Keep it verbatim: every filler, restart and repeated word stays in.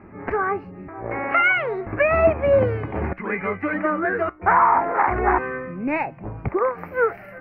Gosh. Hey, baby! Twinkle, twinkle, little... Ned.